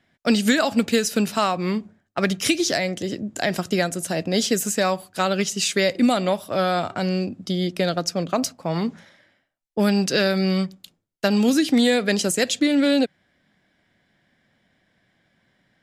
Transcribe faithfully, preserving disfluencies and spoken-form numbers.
Und ich will auch eine P S fünf haben, aber die kriege ich eigentlich einfach die ganze Zeit nicht. Es ist ja auch gerade richtig schwer, immer noch äh, an die Generation dran zu kommen. Und ähm, dann muss ich mir, wenn ich das jetzt spielen will,